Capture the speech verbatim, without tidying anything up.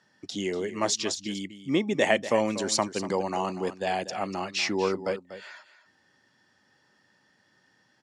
Thank you. It must just be maybe the headphones or something going on with that. I'm not sure, but